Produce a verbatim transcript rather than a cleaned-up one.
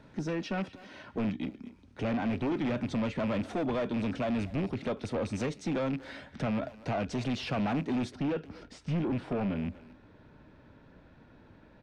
Gesellschaft. Und kleine Anekdote, wir hatten zum Beispiel haben wir in Vorbereitung so ein kleines Buch, ich glaube das war aus den sechzigern, tatsächlich charmant illustriert, Stil und Formen.